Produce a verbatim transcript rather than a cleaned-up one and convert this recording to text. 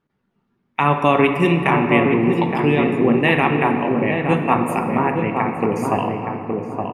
อัลกอริทึมการเรียนรู้ของเครื่องควรได้รับการออกแบบเพื่อความสามารถในการตรวจสอบ